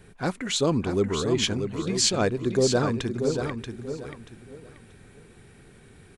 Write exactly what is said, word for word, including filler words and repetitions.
After some deliberation, he decided to go down to the building.